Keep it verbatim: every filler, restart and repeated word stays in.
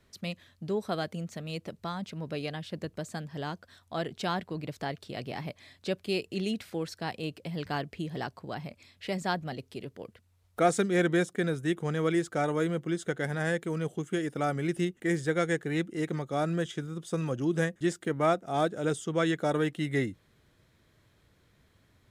इसमें दो खवातीन समेत पांच मुबैना शिद्दत पसंद हलाक और चार को गिरफ्तार किया गया है, जबकि एलीट फोर्स का एक एहलकार भी हलाक हुआ है। शहजाद मलिक की रिपोर्ट। कासम एयरबेस के नज़दीक होने वाली इस कार्रवाई में पुलिस का कहना है कि उन्हें खुफिया इतला मिली थी कि इस जगह के करीब एक मकान में शिद्दत पसंद मौजूद हैं, जिसके बाद आज अलग सुबह ये कार्रवाई की गई।